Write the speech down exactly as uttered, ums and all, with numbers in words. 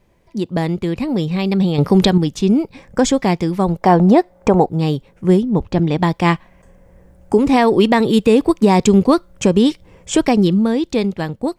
Dịch bệnh từ tháng mười hai năm hai nghìn không trăm mười chín có số ca tử vong cao nhất trong một ngày với một trăm lẻ ba ca. Cũng theo Ủy ban Y tế Quốc gia Trung Quốc cho biết, số ca nhiễm mới trên toàn quốc